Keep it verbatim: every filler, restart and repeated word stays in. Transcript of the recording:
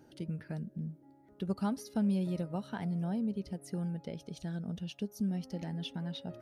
beschäftigen könnten. Du bekommst von mir jede Woche eine neue Meditation, mit der ich dich darin unterstützen möchte, deine Schwangerschaft